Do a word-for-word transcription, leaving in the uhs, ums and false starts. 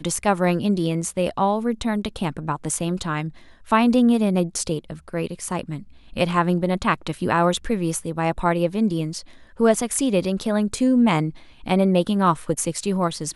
Discovering Indians, they all returned to camp about the same time, finding it in a state of great excitement, it having been attacked a few hours previously by a party of Indians, who had succeeded in killing two men and in making off with sixty horses.